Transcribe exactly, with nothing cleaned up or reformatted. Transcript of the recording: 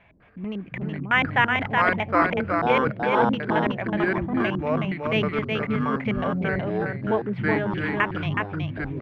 Einstein thought that it did they just they just over what was really happening happening.